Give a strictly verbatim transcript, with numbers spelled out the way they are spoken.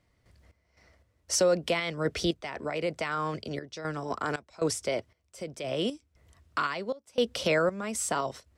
So again, repeat that. Write it down in your journal on a Post-it. Today, I will take care of myself